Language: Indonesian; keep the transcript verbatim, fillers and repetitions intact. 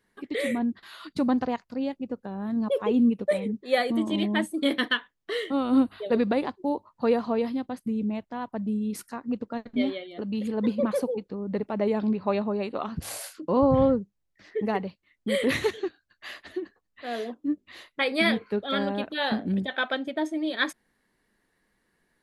Itu cuman cuman teriak-teriak gitu kan, ngapain gitu kan. Iya, itu ciri Heeh. khasnya. Heeh. Ya, Lebih baik aku hoya-hoyahnya pas di meta apa di ska gitu kan ya, ya. ya, ya. Lebih lebih masuk gitu daripada yang di hoya-hoya itu. Ah, oh, enggak deh gitu. Kayaknya gitu, kita percakapan kita sini as